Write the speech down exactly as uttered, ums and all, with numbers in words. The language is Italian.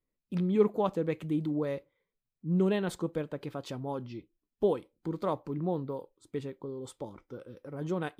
il miglior quarterback dei due non è una scoperta che facciamo oggi. Poi, purtroppo, il mondo, specie quello dello sport, eh, ragiona